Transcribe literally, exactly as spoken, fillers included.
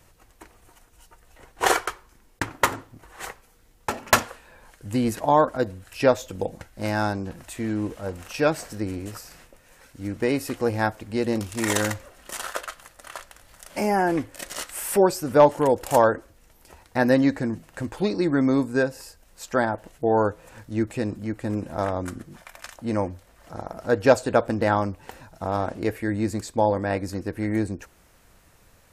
These are adjustable, and to adjust these, you basically have to get in here and force the Velcro apart, and then you can completely remove this strap, or you can you can um, you know uh, adjust it up and down uh, if you're using smaller magazines. If you're using